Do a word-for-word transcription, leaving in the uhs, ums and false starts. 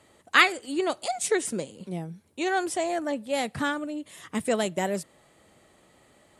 I, you know, interests me. Yeah. You know what I'm saying? Like, yeah, comedy, I feel like that is